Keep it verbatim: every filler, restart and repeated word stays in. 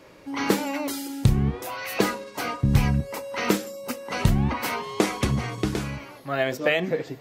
My name is Ben.